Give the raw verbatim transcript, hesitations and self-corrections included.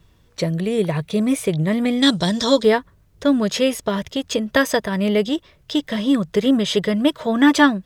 जंगली इलाके में सिग्नल मिलना बंद हो गया तो मुझे इस बात की चिंता सताने लगी कि कहीं उत्तरी मिशिगन में खो न जाऊँ।